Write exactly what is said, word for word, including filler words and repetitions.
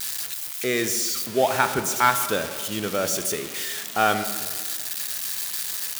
is what happens after university. Um,